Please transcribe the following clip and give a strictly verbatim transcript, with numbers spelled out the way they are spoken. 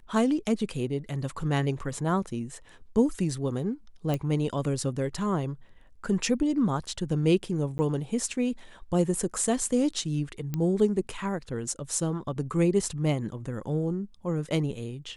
Highly educated and of commanding personalities, both these women, like many others of their time, contributed much to the making of Roman history by the success they achieved in molding the characters of some of the greatest men of their own or of any age.